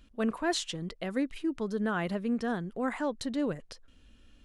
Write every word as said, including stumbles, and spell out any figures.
When questioned, every pupil denied having done or helped to do it.